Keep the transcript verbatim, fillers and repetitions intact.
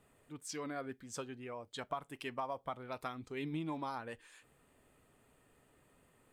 introduzione all'episodio di oggi, a parte che Bava parlerà tanto e meno male.